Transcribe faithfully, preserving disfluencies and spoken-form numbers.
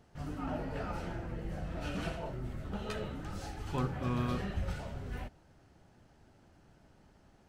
For, uh,